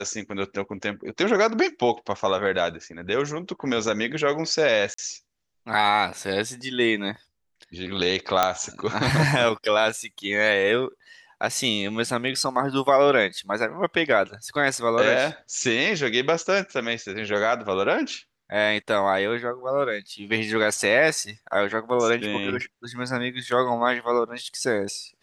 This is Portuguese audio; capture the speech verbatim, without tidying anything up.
assim, quando eu tenho com tempo. Eu tenho jogado bem pouco, pra falar a verdade, assim, né? Daí eu junto com meus amigos jogo um C S. Ah, C S de lei, né? De lei clássico. O classiquinho, é. Eu, assim, meus amigos são mais do Valorant, mas é a mesma pegada. Você conhece o Valorant? É, sim, joguei bastante também. Você tem jogado Valorant? É, então, aí eu jogo Valorant. Em vez de jogar C S, aí eu jogo Valorant porque Sim. os, os meus amigos jogam mais Valorant que C S.